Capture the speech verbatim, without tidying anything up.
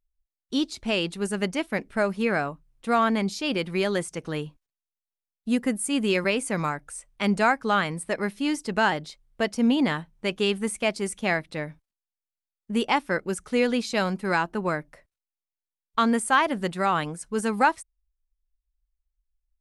Each page was of a different pro-hero, drawn and shaded realistically. You could see the eraser marks and dark lines that refused to budge, but to Mina, that gave the sketches character. The effort was clearly shown throughout the work. On the side of the drawings was a rough